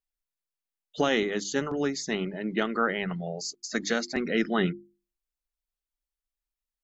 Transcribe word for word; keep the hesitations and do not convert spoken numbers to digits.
Play is generally seen in younger animals, suggesting a link